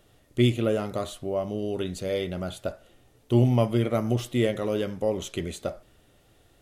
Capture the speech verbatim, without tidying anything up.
pihlajan kasvua muurin seinämästä, tumman virran mustien kalojen polskimista.